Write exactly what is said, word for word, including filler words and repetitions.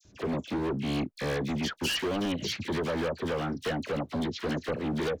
motivo di, eh, di discussione, e si chiudeva gli occhi davanti anche a una condizione terribile